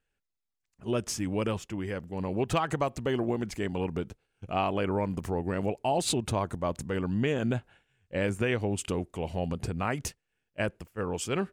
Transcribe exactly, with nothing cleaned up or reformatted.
let's see, what else do we have going on? We'll talk about the Baylor women's game a little bit uh, later on in the program. We'll also talk about the Baylor men as they host Oklahoma tonight at the Farrell Center.